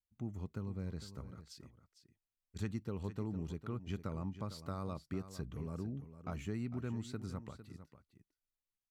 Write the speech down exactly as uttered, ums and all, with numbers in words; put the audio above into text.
v hotelové restauraci. Ředitel hotelu mu řekl, že ta lampa stála pět set dolarů a že ji bude muset zaplatit.